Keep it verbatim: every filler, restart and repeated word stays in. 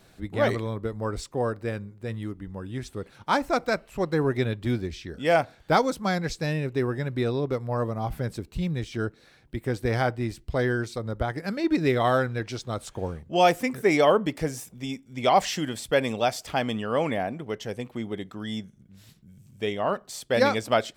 We gambled right. a little bit more to score, then then you would be more used to it. I thought that's what they were going to do this year. Yeah. That was my understanding, if they were going to be a little bit more of an offensive team this year, because they had these players on the back. And maybe they are, and they're just not scoring. Well, I think they are, because the, the offshoot of spending less time in your own end, which I think we would agree they aren't spending yeah. as much,